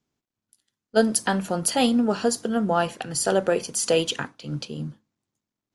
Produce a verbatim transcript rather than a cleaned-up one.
Lunt and Fontaine were husband and wife and a celebrated stage acting team.